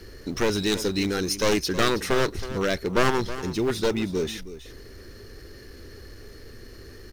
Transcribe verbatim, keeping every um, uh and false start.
The presidents of the United States are Donald Trump, Barack Obama, and George W. Bush.